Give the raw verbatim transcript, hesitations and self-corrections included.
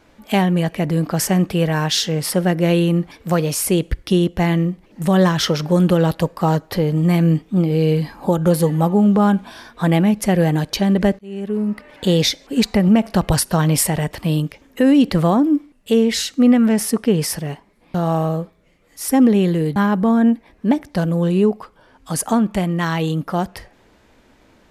elmélkedünk a Szentírás szövegein, vagy egy szép képen, vallásos gondolatokat nem ö, hordozunk magunkban, hanem egyszerűen a csendbe térünk, és Istent megtapasztalni szeretnénk. Ő itt van, és mi nem vesszük észre. A szemlélődában megtanuljuk az antennáinkat